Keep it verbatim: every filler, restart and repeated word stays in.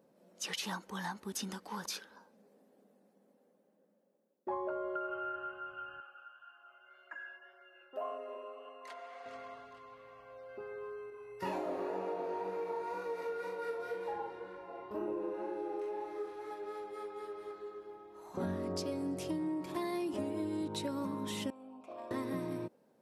就这样波澜不惊的过去了。